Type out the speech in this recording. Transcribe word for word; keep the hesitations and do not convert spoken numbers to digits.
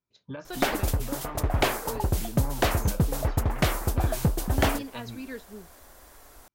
I mean, as readers, we